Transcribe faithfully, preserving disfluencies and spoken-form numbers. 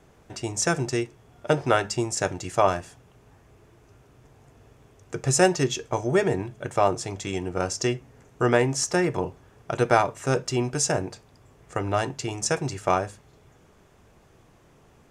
nineteen seventy and nineteen seventy-five. The percentage of women advancing to university remained stable at about thirteen percent from nineteen seventy-five